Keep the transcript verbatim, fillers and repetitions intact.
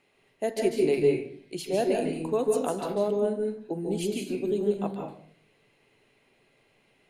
Herr Titley, ich werde Ihnen kurz antworten, um nicht die übrigen ab